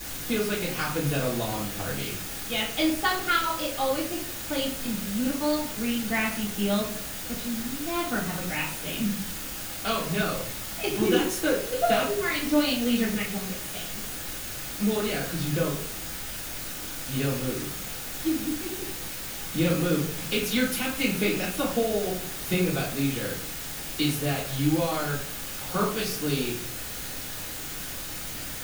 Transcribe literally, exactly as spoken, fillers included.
feels like it happens at a lawn party. Yes, and somehow it always takes place in beautiful green grassy fields, which never have a grass stain. Oh no. Well, that's the that people are enjoying leisure next one get stains. Well, yeah, because you don't you don't move. You don't move. It's you're tempting fate. That's the whole thing about leisure, is that you are purposely